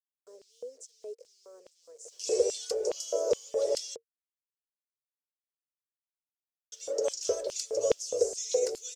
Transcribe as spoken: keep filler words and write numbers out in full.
I mean to make a man of myself.